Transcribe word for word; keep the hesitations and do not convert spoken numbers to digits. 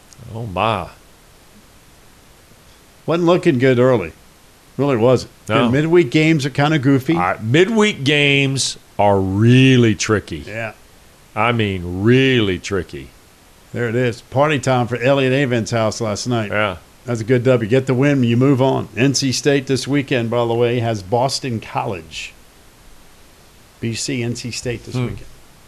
Oh, my. Wasn't looking good early. Really wasn't. No. And midweek games are kind of goofy. Uh, midweek games are really tricky. Yeah. I mean, really tricky. There it is. Party time for Elliot Avent's house last night. Yeah. That's a good W. Get the win, you move on. N C State this weekend, by the way, has Boston College. B C, N C State this hmm. weekend.